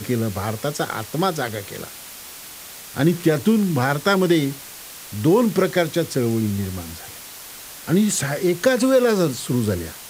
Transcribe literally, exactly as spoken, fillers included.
केलं, भारताचा आत्मा जागा केला आणि त्यातून भारतामध्ये दोन प्रकारच्या चळवळी निर्माण झाल्या आणि सा एकाच वेळेला सुरू झाल्या.